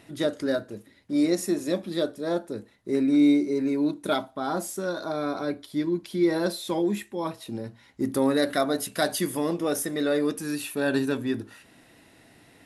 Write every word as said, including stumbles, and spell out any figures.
de atleta. E esse exemplo de atleta, ele, ele ultrapassa a- aquilo que é só o esporte, né? Então ele acaba te cativando a ser melhor em outras esferas da vida.